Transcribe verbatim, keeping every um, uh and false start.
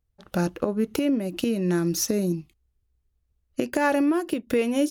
pat obitime ki i nam cen i kare ma kipenye